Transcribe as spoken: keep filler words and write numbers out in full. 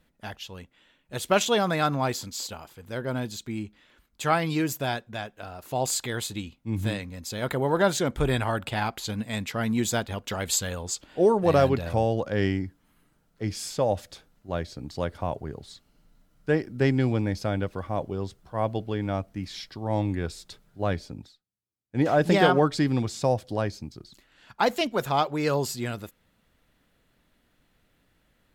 actually, especially on the unlicensed stuff. If they're going to just be try and use that that uh, false scarcity mm-hmm. thing and say, okay, well, we're just going to put in hard caps and, and try and use that to help drive sales. Or what and, I would uh, call a a soft license like Hot Wheels. They they knew when they signed up for Hot Wheels, probably not the strongest license. And I think yeah. that works even with soft licenses. I think with Hot Wheels, you know, the